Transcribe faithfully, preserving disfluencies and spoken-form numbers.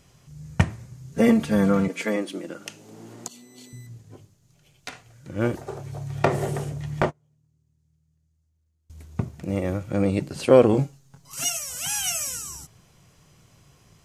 Then turn on your transmitter. Alright. Now, when we hit the throttle,